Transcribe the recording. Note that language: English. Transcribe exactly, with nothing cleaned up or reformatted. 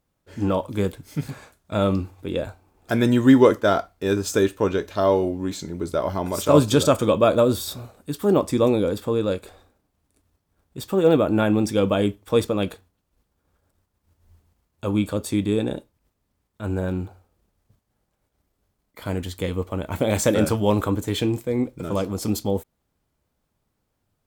not good. um, but yeah. And then you reworked that as a stage project. How recently was that, or how much? That was just that? after I got back. That was, it's probably not too long ago. It's probably like, it's probably only about nine months ago, but I probably spent like a week or two doing it, and then kind of just gave up on it. I think I sent yeah. it into one competition thing nice. for like with some small